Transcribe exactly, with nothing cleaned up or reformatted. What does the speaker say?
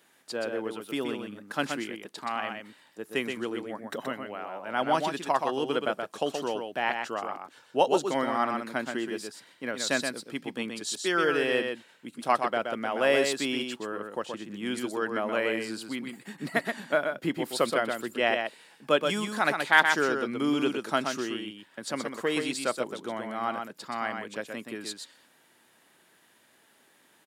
Uh, there was a feeling in the country at the time that things really weren't going well. And I want you to talk a little bit about the cultural backdrop. What was going on in the country, this you know, sense of people being dispirited. We can talk about the malaise speech, where, of course, you didn't use the word malaise, as we uh, people sometimes forget. But you kind of capture the mood of the country and some of the crazy stuff that was going on at the time, which I think is